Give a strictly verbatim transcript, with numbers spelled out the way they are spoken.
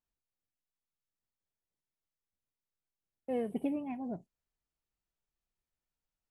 เออไปคิดยังไงว่าแบบ